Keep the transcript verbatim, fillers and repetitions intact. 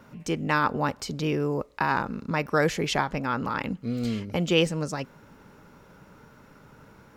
did not want to do um, my grocery shopping online. Mm. And Jason was like,